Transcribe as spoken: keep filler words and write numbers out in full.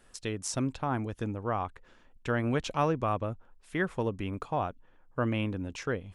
stayed some time within the rock, during which Ali Baba, fearful of being caught, remained in the tree.